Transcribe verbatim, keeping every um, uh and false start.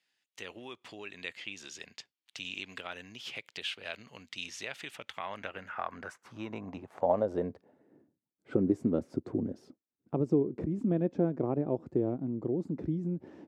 der Ruhepol in der Krise sind, die eben gerade nicht hektisch werden und die sehr viel Vertrauen darin haben, dass diejenigen, die vorne sind, schon wissen, was zu tun ist. Aber so Krisenmanager, gerade auch der an großen Krisen,